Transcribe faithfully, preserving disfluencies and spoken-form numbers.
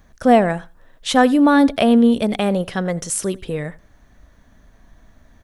Clara, shall you mind Amy and Annie come in to sleep here?